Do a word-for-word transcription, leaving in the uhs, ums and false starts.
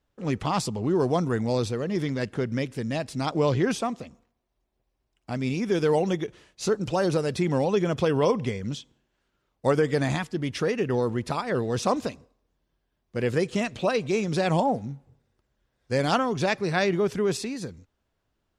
Certainly possible. We were wondering, well, is there anything that could make the Nets not? Well, here's something. I mean, either they're only certain players on that team are only going to play road games, or they're going to have to be traded or retire or something. But if they can't play games at home, then I don't know exactly how you go through a season.